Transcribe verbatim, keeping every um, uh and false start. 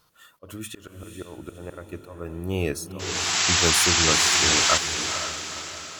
Oczywiście, jeżeli chodzi o uderzenia rakietowe, nie jest to intensywność akcji